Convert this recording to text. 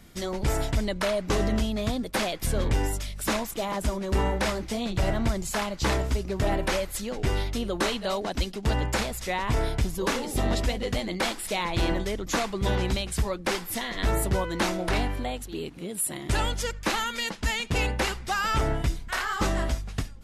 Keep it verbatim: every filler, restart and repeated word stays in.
From the bad boy demeanor and the tattoos, cause most guys only want one thing, but I'm undecided trying to figure out if that's you. Either way though, I think you're worth a test drive, cause ooh, you're so much better than the next guy, and a little trouble only makes for a good time, so all the normal red flags be a good sign. Don't you come in thinking goodbye.